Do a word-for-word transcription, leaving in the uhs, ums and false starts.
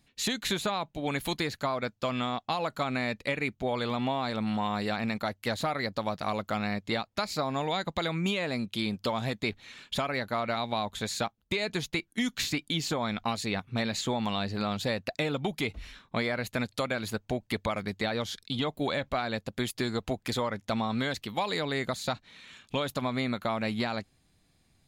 Syksy saapuu, niin futiskaudet on alkaneet eri puolilla maailmaa ja ennen kaikkea sarjat ovat alkaneet. Ja tässä on ollut aika paljon mielenkiintoa heti sarjakauden avauksessa. Tietysti yksi isoin asia meille suomalaisille on se, että El Buki on järjestänyt todelliset pukkipartit. Ja jos joku epäilee, että pystyykö pukki suorittamaan myöskin Valioliigassa loistavan viime kauden jälkeen,